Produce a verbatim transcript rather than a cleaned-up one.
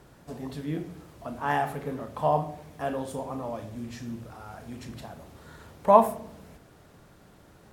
an interview on i african dot com and also on our YouTube uh, YouTube channel. Prof